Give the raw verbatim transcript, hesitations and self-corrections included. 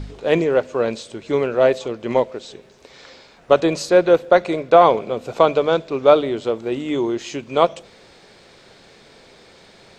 any reference to human rights or democracy. But instead of backing down on the fundamental values of the E U, we should not